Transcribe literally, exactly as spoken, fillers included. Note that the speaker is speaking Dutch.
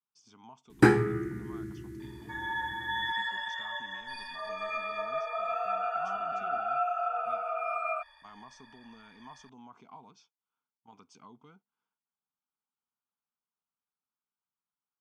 Het is een mastodon van de makers van Tweetbot. Tweetbot bestaat niet meer, want dat mag niet meer van Elon Musk. Ja. Maar Mastodon, uh, in Mastodon mag je alles, want het is open.